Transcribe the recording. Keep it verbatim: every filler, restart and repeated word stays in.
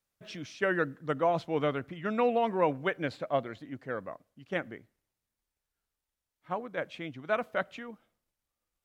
you share your, the gospel with other people, you're no longer a witness to others that you care about. You can't be. How would that change you? Would that affect you?